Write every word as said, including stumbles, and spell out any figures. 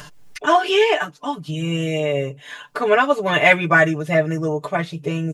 Oh, yeah. Oh, yeah. Come on, I was when everybody was having their little crushy things.